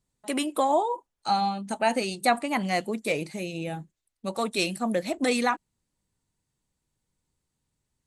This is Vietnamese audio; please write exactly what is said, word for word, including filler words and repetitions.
cái biến cố. Ờ, thật ra thì trong cái ngành nghề của chị thì ờ, một câu chuyện không được happy lắm.